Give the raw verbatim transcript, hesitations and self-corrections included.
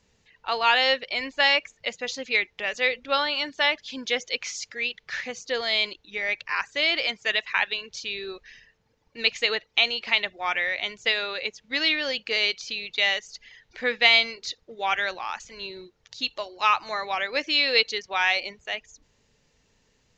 A lot of insects, especially if you're a desert-dwelling insect, can just excrete crystalline uric acid instead of having to mix it with any kind of water. And so it's really, really good to just prevent water loss. And you keep a lot more water with you, which is why insects